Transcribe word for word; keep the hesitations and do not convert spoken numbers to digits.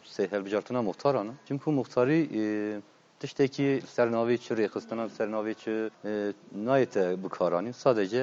سه هلبجارتنا مختارانه چونکه مختاری تشتکی سرناوی چه ریخستنا سرناوی چه نایت بکارانی sadece